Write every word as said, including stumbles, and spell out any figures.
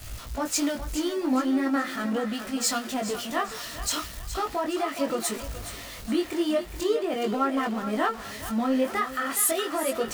पछिल्लो तीन महिनामा हाम्रो बिक्री संख्या देखेर छक्क परिराखेको छु। बिक्री यति धेरै बढ्ला भनेर मैले त आशै गरेको